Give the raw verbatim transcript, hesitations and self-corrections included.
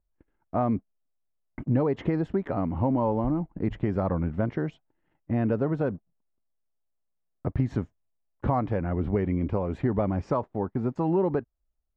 Um, no H K this week. Um, Homo Alono. H K's out on adventures. And uh, there was a, a piece of content I was waiting until I was here by myself for, because it's a little bit